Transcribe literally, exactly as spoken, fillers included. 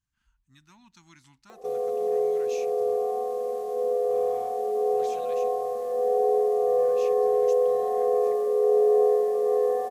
не дало того результата, на который мы рассчитывали.